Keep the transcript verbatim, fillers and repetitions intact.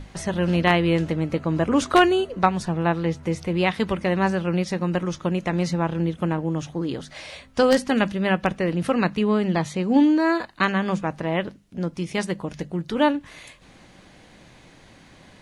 Se reunirá evidentemente con Berlusconi. Vamos a hablarles de este viaje porque además de reunirse con Berlusconi también se va a reunir con algunos judíos. Todo esto en la primera parte del informativo. En la segunda, Ana nos va a traer noticias de corte cultural.